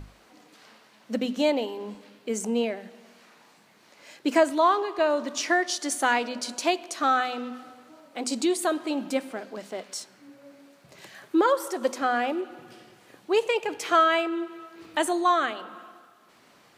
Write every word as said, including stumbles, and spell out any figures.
The beginning is near. Because long ago, the church decided to take time and to do something different with it. Most of the time, we think of time as a line.